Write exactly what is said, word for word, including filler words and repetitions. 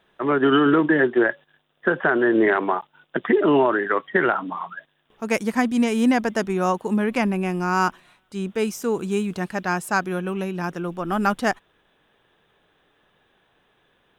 အမှဒီလိုလုပ်တဲ့အတွက်ဆက်ဆံတဲ့နေရာမှာအထင်အော်တွေတော့ဖြစ်လာမှာပဲဟုတ်ကဲ့ရခိုင်ပြည်နယ်အရေးနဲ့ပတ်သက်ပြီးတော့အခုအမေရိကန်နိုင်ငံကဒီပိတ်ဆို့အရေးယူတန်းခတ်တာစပြီးတော့လှုပ်လိုက်လာတယ်လို့ပေါ့နော်နောက်ထပ်